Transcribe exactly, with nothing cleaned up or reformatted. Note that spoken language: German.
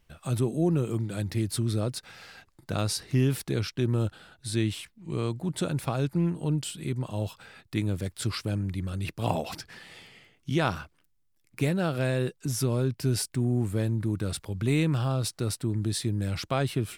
also ohne irgendeinen Teezusatz. Das hilft der Stimme, sich äh, gut zu entfalten und eben auch Dinge wegzuschwemmen, die man nicht braucht. Ja, generell solltest du, wenn du das Problem hast, dass du ein bisschen mehr Speichel,